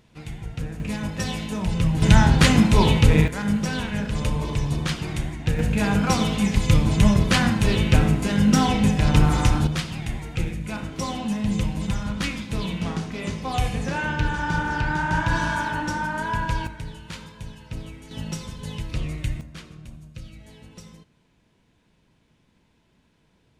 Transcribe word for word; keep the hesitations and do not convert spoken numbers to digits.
Perché adesso non ha tempo per andare a Roma, perché a Roma ci sono tante tante novità che Gaffone non ha visto ma che poi vedrà.